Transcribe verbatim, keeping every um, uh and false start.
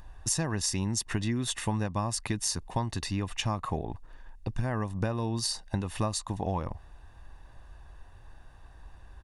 Saracens produced from their baskets a quantity of charcoal, a pair of bellows and a flask of oil.